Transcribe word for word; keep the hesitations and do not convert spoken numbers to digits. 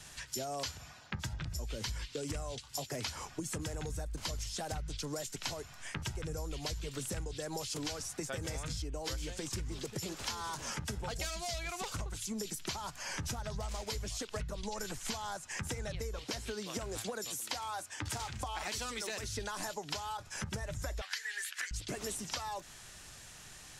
Yo. Okay, yo, yo, okay. We some animals after dark. Shout out the Jurassic Park. Kicking it on the mic, it resemble that martial arts. They say nasty shit all in your face, give you the pink eye. I got them all, I got them all. You niggas pie. Try to ride my wave of shipwreck, I'm Lord of the Flies. Saying that they the best of the youngest, what a disguise. Top five generation, I have arrived. Matter of fact, I've been in this bitch, pregnancy filed.